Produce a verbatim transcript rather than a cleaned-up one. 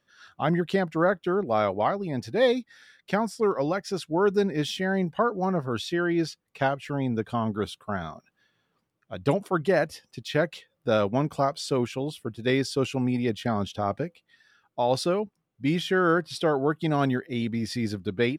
I'm your camp director, Lyle Wiley, and today, Counselor Alexis Worthen is sharing part one of her series, Capturing the Congress Crown. Uh, don't forget to check the One Clap socials for today's social media challenge topic. Also, be sure to start working on your A B Cs of debate